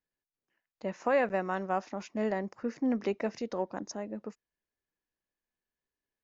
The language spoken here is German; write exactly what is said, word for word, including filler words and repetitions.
Der Feuerwehrmann warf noch schnell einen prüfenden Blick auf die Druckanzeige, bevor